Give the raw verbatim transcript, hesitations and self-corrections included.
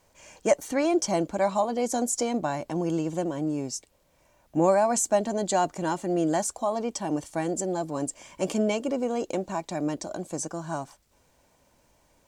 Yet three in ten put our holidays on standby and we leave them unused. More hours spent on the job can often mean less quality time with friends and loved ones and can negatively impact our mental and physical health.